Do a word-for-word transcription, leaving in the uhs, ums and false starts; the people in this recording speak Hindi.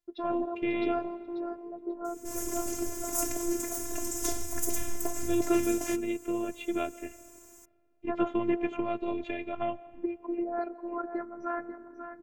बिल्कुल बिल्कुल, ये तो अच्छी बात है। ये तो सोने पे सुहागा हो जाएगा। हाँ बिल्कुल यार, और क्या मजा आ गया, मजा आ गया।